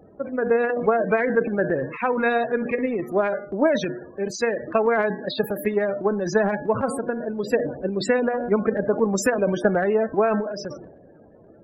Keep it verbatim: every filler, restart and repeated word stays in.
المدى وبعيدة المدى حول إمكانية وواجب إرساء قواعد الشفافية والنزاهة وخاصة المساءلة. المساءلة يمكن أن تكون مساءلة مجتمعية ومؤسسية.